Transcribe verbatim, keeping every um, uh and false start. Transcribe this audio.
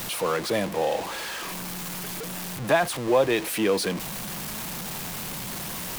for example. That's what it feels in.